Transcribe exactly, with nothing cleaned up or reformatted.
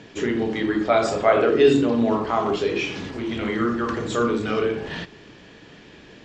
Tree will be reclassified. There is no more conversation. We, you know, your, your concern is noted.